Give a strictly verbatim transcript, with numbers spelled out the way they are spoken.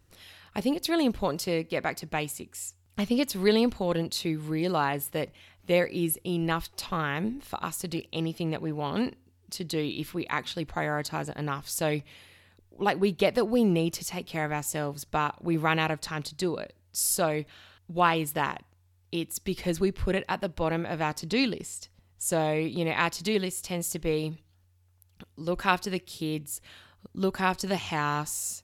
I think it's really important to get back to basics. I think it's really important to realize that there is enough time for us to do anything that we want to do if we actually prioritize it enough. So like we get that we need to take care of ourselves, but we run out of time to do it. So why is that? It's because we put it at the bottom of our to-do list. So, you know, our to-do list tends to be look after the kids, look after the house,